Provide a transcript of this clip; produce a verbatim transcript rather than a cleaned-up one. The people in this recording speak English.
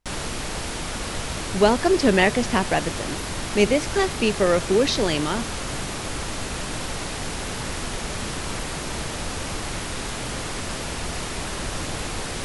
Welcome to America's Top Rebbitzins. May this class be for Refuah Shalema,